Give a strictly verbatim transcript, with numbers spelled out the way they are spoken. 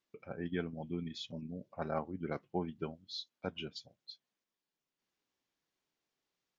a également donné son nom à la rue de la Providence adjacente.